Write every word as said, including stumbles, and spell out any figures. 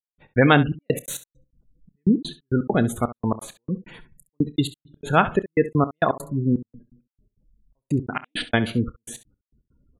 Wenn man die jetzt nimmt, diese Lorenz-Transformation, und ich betrachte jetzt mal mehr aus diesen, diesen Einsteinschen Prinzip,